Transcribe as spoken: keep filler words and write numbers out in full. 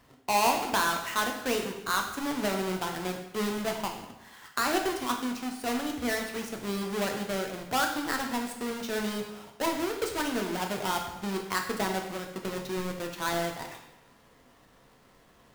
all about how to create an optimal learning environment in the home. I have been talking to so many parents recently who are either embarking on a homeschooling journey or really just wanting to level up the academic work that they are doing with their child at